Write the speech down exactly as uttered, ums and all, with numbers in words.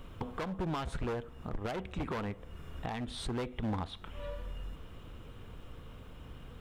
Come to mask layer, right click on it and select mask.